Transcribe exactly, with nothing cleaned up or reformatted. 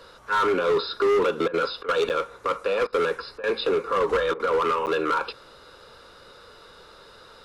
I'm no school administrator, but there's an extension program going on in my